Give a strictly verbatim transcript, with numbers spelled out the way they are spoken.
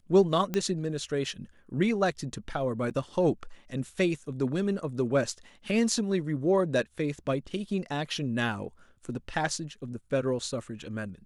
Will not this administration, re-elected to power by the hope and faith of the women of the West, handsomely reward that faith by taking action now for the passage of the federal suffrage amendment?